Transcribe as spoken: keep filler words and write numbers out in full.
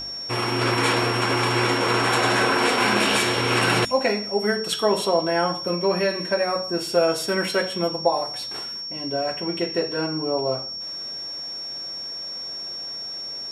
Okay, over here at the scroll saw now, I'm going to go ahead and cut out this uh, center section of the box. And uh, after we get that done, we'll uh,